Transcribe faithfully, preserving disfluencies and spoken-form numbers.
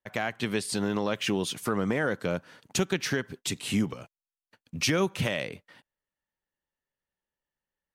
activists and intellectuals from America took a trip to Cuba. Joe Kay,